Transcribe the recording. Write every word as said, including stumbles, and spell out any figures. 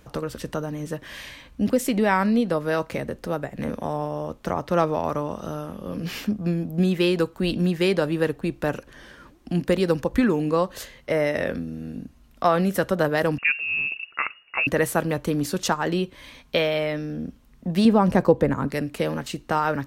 con la società danese. In questi due anni dove ok, ho detto va bene, ho trovato lavoro, uh, mi vedo qui, mi vedo a vivere qui per un periodo un po' più lungo, ehm, ho iniziato ad avere un po' interessarmi a temi sociali e vivo anche a Copenaghen, che è una città, una